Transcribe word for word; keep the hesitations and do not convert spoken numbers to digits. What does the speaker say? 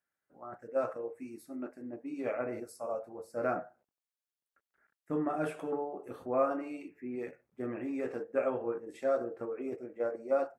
ونتذاكر فيه سنة النبي عليه الصلاة والسلام. ثم أشكر إخواني في جمعية الدعوة والإرشاد وتوعية الجاليات